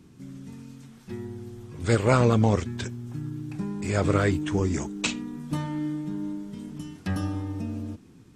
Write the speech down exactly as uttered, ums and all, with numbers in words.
Verrà la morte e avrai i tuoi occhi.